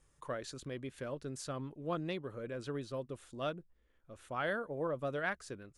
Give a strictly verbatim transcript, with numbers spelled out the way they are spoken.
Crisis may be felt in some one neighborhood as a result of flood, of fire, or of other accidents.